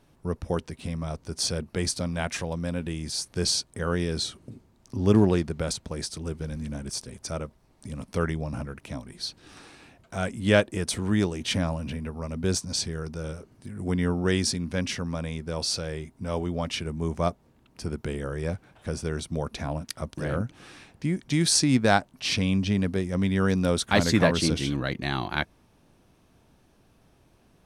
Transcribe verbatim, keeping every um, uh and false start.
report that came out that said, based on natural amenities, this area is literally the best place to live in in the United States out of, you know, thirty-one hundred counties. Uh, yet it's really challenging to run a business here. The when you're raising venture money, they'll say, no, we want you to move up to the Bay Area because there's more talent up there. Right. Do you do you see that changing a bit? I mean, you're in those kind I of conversations. I see that changing right now.